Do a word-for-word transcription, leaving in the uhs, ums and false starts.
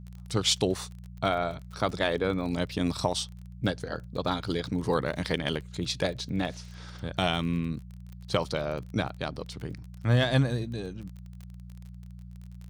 waterstof uh, gaat rijden, dan heb je een gasnetwerk dat aangelegd moet worden en geen elektriciteitsnet. Ja. Um, hetzelfde, nou, ja, dat soort dingen. Nou ja, en uh,